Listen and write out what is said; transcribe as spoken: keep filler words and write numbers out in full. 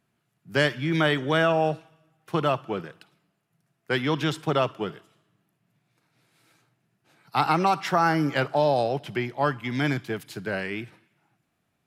that you may well put up with it, that you'll just put up with it. I'm not trying at all to be argumentative today,